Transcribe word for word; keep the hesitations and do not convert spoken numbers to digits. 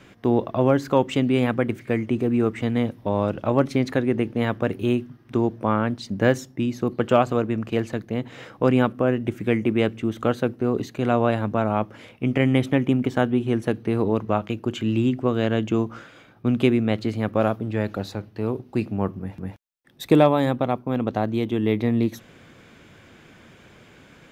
तो आवर्स का ऑप्शन भी है, यहाँ पर डिफ़िकल्टी का भी ऑप्शन है और आवर चेंज करके देखते हैं। यहाँ पर एक दो पाँच दस बीस और पचास ओवर भी हम खेल सकते हैं और यहाँ पर डिफ़िकल्टी भी आप चूज़ कर सकते हो। इसके अलावा यहाँ पर आप इंटरनेशनल टीम के साथ भी खेल सकते हो और बाकी कुछ लीग वगैरह जो उनके भी मैचेस यहाँ पर आप इंजॉय कर सकते हो क्विक मोड में। इसके अलावा यहाँ पर आपको मैंने बता दिया जो लेजेंड लीग्स